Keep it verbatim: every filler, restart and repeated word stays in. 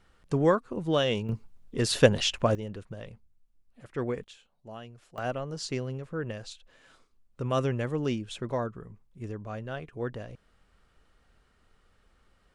The work of laying is finished by the end of May, after which, lying flat on the ceiling of her nest, the mother never leaves her guardroom, either by night or day.